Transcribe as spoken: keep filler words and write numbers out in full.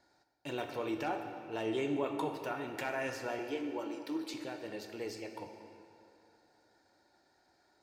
En l'actualitat, la llengua copta encara és la llengua litúrgica de l'Església copta.